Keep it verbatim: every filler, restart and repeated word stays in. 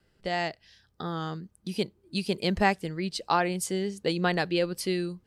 that um, you can you can impact and reach audiences that you might not be able to